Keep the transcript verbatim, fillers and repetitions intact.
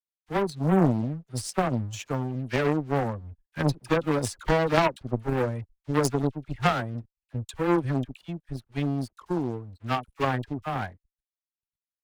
Towards noon, the sun shone very warm, and Daedalus called out to the boy, who was a little behind, and told him to keep his wings cool and not fly too high.